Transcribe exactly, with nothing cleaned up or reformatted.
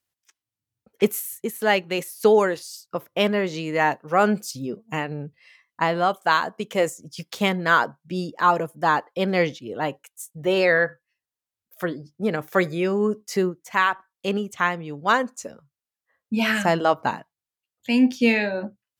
it's it's like the source of energy that runs you. And I love that, because you cannot be out of that energy. Like, it's there for, you know, for you to tap anytime you want to. Yeah. So I love that. Thank you.